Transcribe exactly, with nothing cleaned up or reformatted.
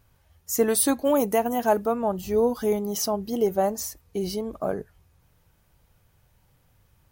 C'est le second et dernier album en duo réunissant Bill Evans et Jim Hall.